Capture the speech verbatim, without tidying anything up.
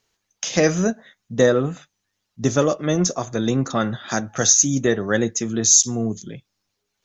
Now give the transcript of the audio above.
Kev Delve development of the Lincoln had proceeded relatively smoothly.